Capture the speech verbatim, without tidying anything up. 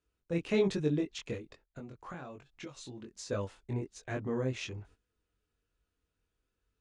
They came to the Lich Gate, and the crowd jostled itself in its admiration.